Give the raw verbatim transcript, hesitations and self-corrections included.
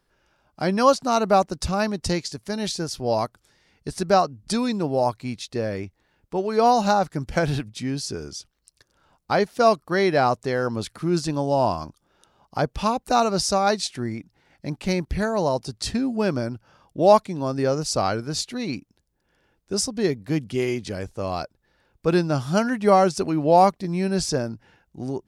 I know it's not about the time it takes to finish this walk. It's about doing the walk each day, but we all have competitive juices. I felt great out there and was cruising along. I popped out of a side street and came parallel to two women walking on the other side of the street. This will be a good gauge, I thought. But in the hundred yards that we walked in unison,